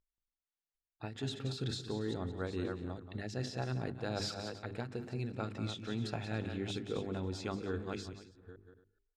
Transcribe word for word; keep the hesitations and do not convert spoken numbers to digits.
I just posted a story on Reddit, and as I sat at my desk, I got to thinking about these dreams I had years ago when I was younger. Like,